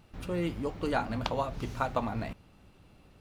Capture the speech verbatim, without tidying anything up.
ช่วยยกตัวอย่างได้ไหมครับว่าผิดพลาดประมาณไหน